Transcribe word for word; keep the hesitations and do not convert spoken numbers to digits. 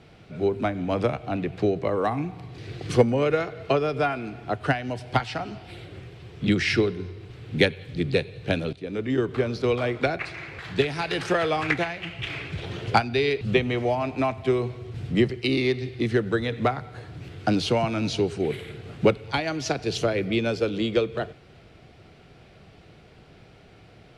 Both my mother and the Pope are wrong. For murder, other than a crime of passion, you should get the death penalty. You know, the Europeans don't like that. They had it for a long time, and they, they may want not to give aid if you bring it back, and so on and so forth. But I am satisfied, being as a legal practitioner,